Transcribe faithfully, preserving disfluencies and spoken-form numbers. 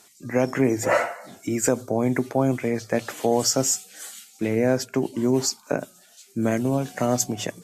Drag racing is a point-to-point race that forces players to use a manual transmission.